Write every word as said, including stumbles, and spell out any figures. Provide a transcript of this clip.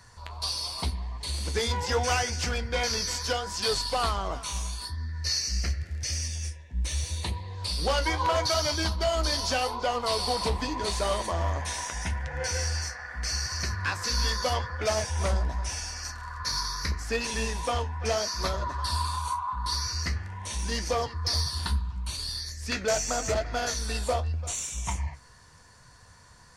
But ain't your right dream, then it's just your spine. What if man gonna live down and jump down or go to Venus or Mars? I say live up black man. Say live up black man. Live up. See black man, black man, live up.